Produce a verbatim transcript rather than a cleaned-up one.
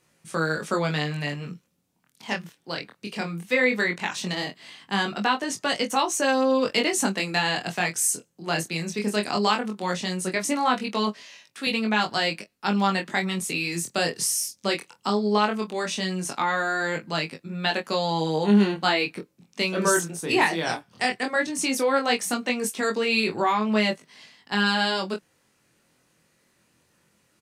for for women and have like become very, very passionate um, about this. But it's also, it is something that affects lesbians because like a lot of abortions, like I've seen a lot of people tweeting about like unwanted pregnancies, but like a lot of abortions are like medical, mm-hmm. like things. Emergencies. Yeah. yeah. Emergencies or like something's terribly wrong with, uh, with